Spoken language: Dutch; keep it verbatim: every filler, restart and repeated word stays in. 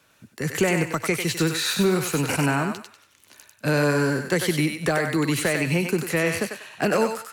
de kleine pakketjes de smurfen genaamd. Uh, dat je die, daar door die veiling heen kunt krijgen. En ook